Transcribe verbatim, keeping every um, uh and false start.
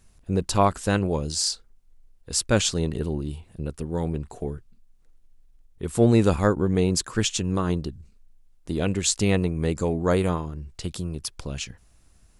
And the talk then was, especially in Italy and at the Roman court, if only the heart remains Christian-minded, the understanding may go right on taking its pleasure.